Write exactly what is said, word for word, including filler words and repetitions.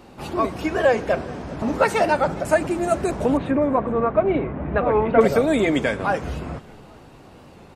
あ、決められたの。昔はなかった。最近になってこの白い枠の中になんか一人一人の家みたいな。はい。